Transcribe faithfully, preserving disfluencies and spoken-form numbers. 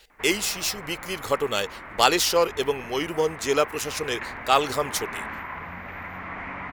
এই শিশু বিক্রির ঘটনায় বালেশ্বর এবং ময়ূরভঞ্জ জেলা প্রশাসনের কালঘাম ছোটে।